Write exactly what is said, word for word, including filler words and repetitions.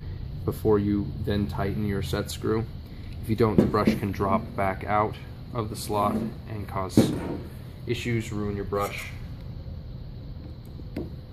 before you then tighten your set screw. If you don't, the brush can drop back out of the slot and cause issues, ruin your brush.